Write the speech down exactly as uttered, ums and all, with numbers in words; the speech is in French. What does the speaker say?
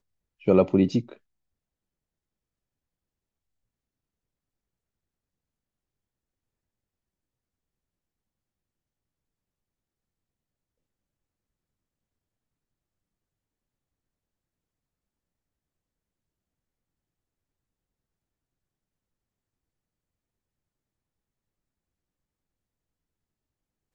sur la politique.